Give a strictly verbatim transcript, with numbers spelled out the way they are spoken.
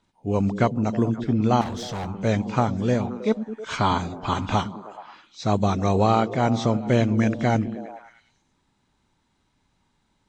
รวมกับนักลงทุนลาวซ่อมแปลงทางแล้วเก็บขายผ่านทางชาวบ้านว่าว่าการซ่อมแปลงแม่นการ